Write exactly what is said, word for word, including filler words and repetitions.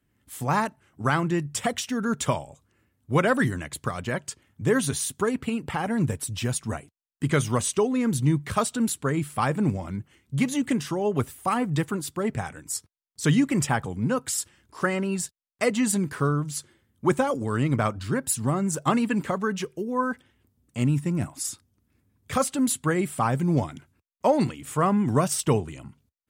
Flat, rounded, textured, or tall. Whatever your next project, there's a spray paint pattern that's just right. Because Rust-Oleum's new Custom Spray five in one gives you control with five different spray patterns. So you can tackle nooks, crannies, edges, and curves without worrying about drips, runs, uneven coverage, or anything else. Custom Spray five in one. Only from Rust-Oleum.